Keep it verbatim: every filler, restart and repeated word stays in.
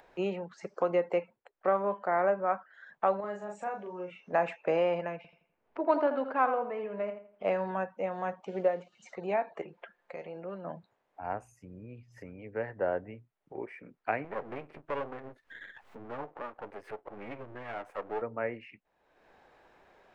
mesmo, você pode até provocar, levar algumas assaduras das pernas, por conta do calor mesmo, né? É uma, é uma atividade física de atrito, querendo ou não. Ah, sim, sim, verdade. Poxa, ainda bem que pelo menos não aconteceu comigo, né, a assadura, mas